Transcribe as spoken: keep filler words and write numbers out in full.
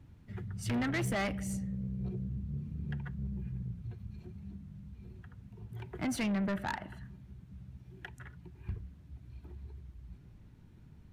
Stream number six. And string number five.